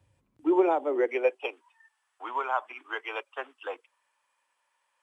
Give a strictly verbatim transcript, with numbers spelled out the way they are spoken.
we will have a regular tent. We will have the regular tent like